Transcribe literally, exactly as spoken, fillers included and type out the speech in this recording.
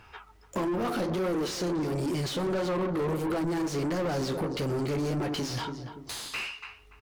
Omubaka Joel Ssenyonyi ensonga z'oludda oluvuganya nze ndaba azikutte mu ngeri ematiza.